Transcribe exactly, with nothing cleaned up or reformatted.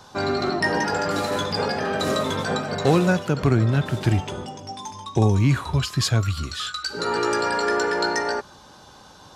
Όλα τα πρωινά του Τρίτου. Ο ήχος της αυγής.